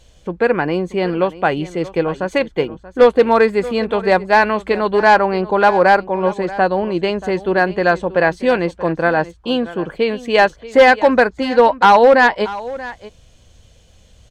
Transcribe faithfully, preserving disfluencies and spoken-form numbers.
su permanencia en los países que los acepten. Los temores de cientos de afganos que no duraron en colaborar con los estadounidenses durante las operaciones contra las insurgencias se ha convertido ahora en